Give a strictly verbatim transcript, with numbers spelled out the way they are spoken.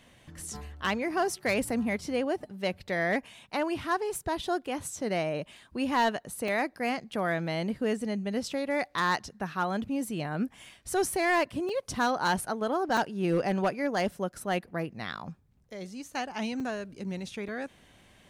I'm your host, Grace. I'm here today with Victor, and we have a special guest today. We have Sarah Grant Joraman, who is an administrator at the Holland Museum. So Sarah, can you tell us a little about you and what your life looks like right now? As you said, I am the administrator